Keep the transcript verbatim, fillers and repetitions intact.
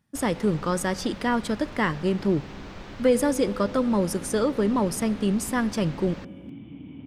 Giải thưởng có giá trị cao cho tất cả game thủ. Về giao diện có tông màu rực rỡ với màu xanh tím sang chảnh cùng